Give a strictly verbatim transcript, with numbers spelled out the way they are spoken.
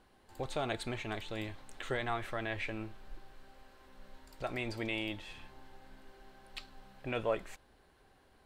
What's our next mission actually? Create an army for our nation. That means we need another like